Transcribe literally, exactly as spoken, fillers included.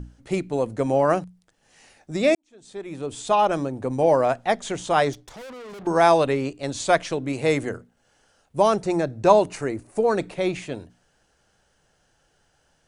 people of Gomorrah. The ancient cities of Sodom and Gomorrah exercised total liberality in sexual behavior, vaunting adultery, fornication,